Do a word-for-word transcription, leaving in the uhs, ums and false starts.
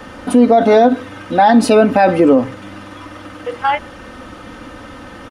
We got here nine seven five zero.